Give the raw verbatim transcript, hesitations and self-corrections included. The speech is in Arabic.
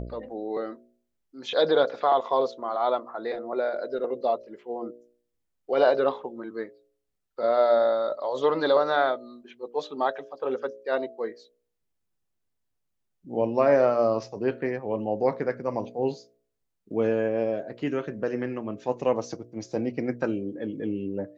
طب ومش قادر اتفاعل خالص مع العالم حاليا، ولا قادر ارد على التليفون، ولا قادر اخرج من البيت. فاعذرني لو انا مش بتواصل معاك الفتره اللي فاتت يعني كويس. والله يا صديقي، هو الموضوع كده كده ملحوظ، واكيد واخد بالي منه من فتره، بس كنت مستنيك ان انت ال ال ال